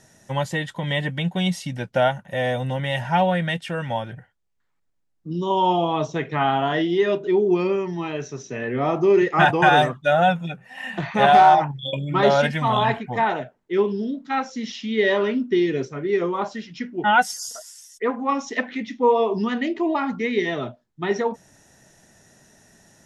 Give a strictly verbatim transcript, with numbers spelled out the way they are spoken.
É uma série de comédia bem conhecida, tá? É, o nome é How I Met Your Mother. Nossa, cara, aí eu, eu amo essa série, eu adorei, adoro ela. Nossa, ah, mano, da Mas hora te demais, falar que, pô. cara, eu nunca assisti ela inteira, sabia? Eu assisti, tipo, Nossa, eu gosto, é porque, tipo, não é nem que eu larguei ela, mas eu